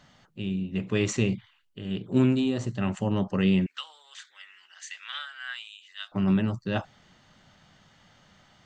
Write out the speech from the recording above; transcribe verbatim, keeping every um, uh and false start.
Y después ese, eh, un día se transforma por ahí en dos o en una semana y ya cuando menos te das